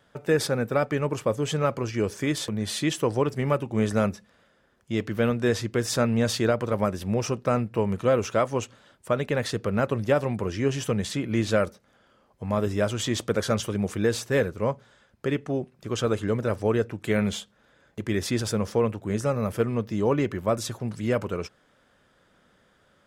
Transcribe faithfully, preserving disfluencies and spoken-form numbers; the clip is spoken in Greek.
ανετράπη ενώ προσπαθούσε να προσγειωθεί στο νησί στο βόρειο τμήμα του Κουίνσλαντ. Οι επιβαίνοντες υπέστησαν μια σειρά από τραυματισμούς όταν το μικρό αεροσκάφος φάνηκε να ξεπερνά τον διάδρομο προσγείωσης στο νησί Λίζαρτ. Ομάδες διάσωσης πέταξαν στο δημοφιλές θέρετρο, περίπου διακόσια σαράντα χιλιόμετρα βόρεια του Κέρνς. Οι υπηρεσίες ασθενοφόρων του Κουίνσλαντ αναφέρουν ότι όλοι οι επιβάτες έχουν βγει από το αεροσκάφος.